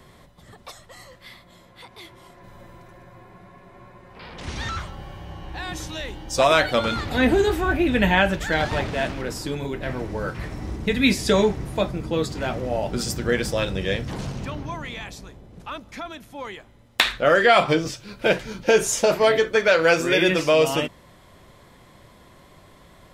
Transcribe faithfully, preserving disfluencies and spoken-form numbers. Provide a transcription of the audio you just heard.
Saw that coming. I mean, who the fuck even has a trap like that and would assume it would ever work? You have to be so fucking close to that wall. This is the greatest line in the game. Don't worry, Ashley. I'm coming for you. There we go. It's, it's the fucking thing that resonated the most. With